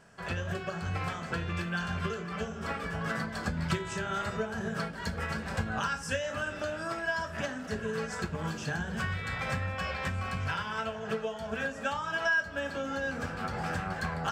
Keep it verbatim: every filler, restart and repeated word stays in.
Everybody, my baby tonight, blue moon, keep shining bright. I say when moon I've got tickets, keep on shining. I don't know what is gonna let me believe.